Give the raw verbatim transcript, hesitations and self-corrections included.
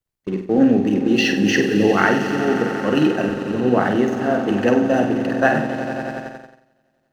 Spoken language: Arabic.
تليفون وبي بيش بيشوف اللي هو عايزه بالطريقة اللي هو عايزها، بالجودة، بالكفاءة.